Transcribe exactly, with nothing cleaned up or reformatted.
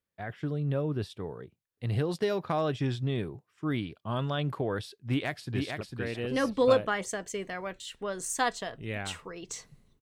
actually know the story. In Hillsdale College's new free online course, The Exodus. The Exodus. No bullet but... biceps either, which was such a yeah. treat.